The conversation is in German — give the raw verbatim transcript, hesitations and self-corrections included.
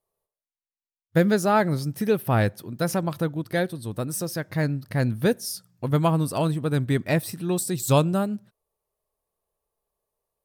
Wenn wir sagen, das ist ein Titelfight und deshalb macht er gut Geld und so, dann ist das ja kein, kein Witz. Und wir machen uns auch nicht über den B M F-Titel lustig, sondern